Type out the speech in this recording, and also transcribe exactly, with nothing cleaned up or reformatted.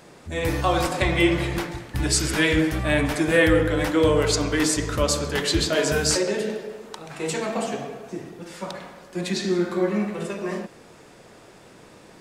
Hey, how's it hanging? This is Dave, and today we're gonna go over some basic CrossFit exercises. Hey dude, uh, can you check my posture? Dude, what the fuck? Don't you see we're recording? What the fuck, man?